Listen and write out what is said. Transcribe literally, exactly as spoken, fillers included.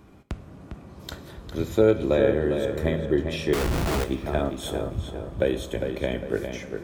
The third layer is Cambridgeshire County Council, based in Cambridge.